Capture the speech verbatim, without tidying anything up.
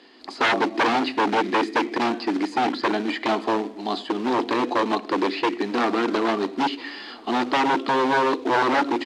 sabit direnç ve bir destek direnç çizgisi yükselen üçgen formasyonunu ortaya koymaktadır şeklinde haber devam etmiş. Anahtar noktaları olarak